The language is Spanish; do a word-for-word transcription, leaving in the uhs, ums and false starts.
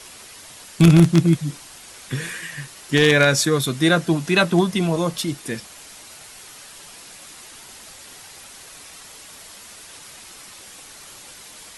Qué gracioso. Tira tu, tira tus últimos dos chistes.